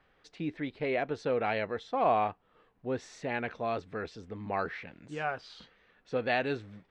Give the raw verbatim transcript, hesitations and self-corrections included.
T three K episode I ever saw was Santa Claus versus the Martians. Yes. So that is